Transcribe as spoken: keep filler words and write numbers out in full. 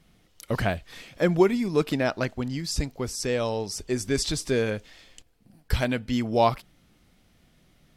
Okay. And what are you looking at? Like when you sync with sales, is this just to kind of be walking